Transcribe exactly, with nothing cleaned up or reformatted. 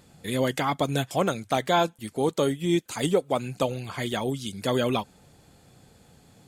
有位嘉賓呢，可能大家如果對於體育運動係有研究有留